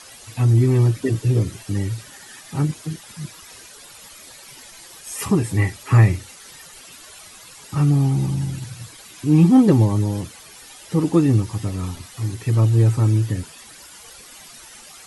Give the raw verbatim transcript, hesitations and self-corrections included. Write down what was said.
あの、有名なテレビですね。あの、そうですね。はい。あのー、日本でもあの、トルコ人の方が、あの、ケバブ屋さんみたいな